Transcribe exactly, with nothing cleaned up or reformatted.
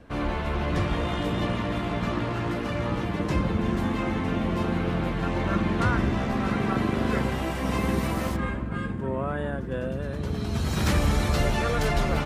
Buaya guys.